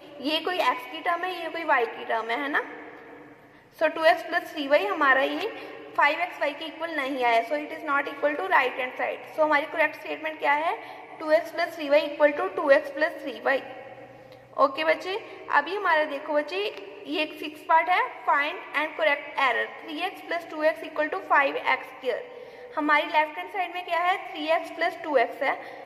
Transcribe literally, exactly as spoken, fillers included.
ये कोई x की टर्म है, ये कोई y की टर्म है, है ना। सो to x plus three Y हमारा ये फाइव एक्स वाई के इक्वल नहीं आया, so it is not equal to right hand side. सो हमारी करेक्ट स्टेटमेंट क्या है, to x plus three Y equal to to x plus three Y. Okay बच्चे, अभी हमारा देखो बच्चे ये एक फिक्स पार्ट है, find and correct error. Three x plus two x equal to five x square. हमारी लेफ्ट हैंड साइड में क्या है, three x plus two x है,